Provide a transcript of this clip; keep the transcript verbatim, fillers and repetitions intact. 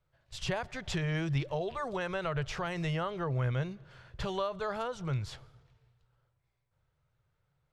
It's chapter two, the older women are to train the younger women to love their husbands.